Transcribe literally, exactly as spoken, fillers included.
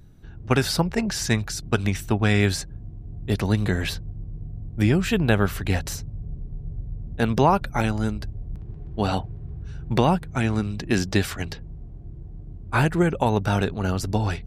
But if something sinks beneath the waves, it lingers. The ocean never forgets. And Block Island, well, Block Island is different. I'd read all about it when I was a boy.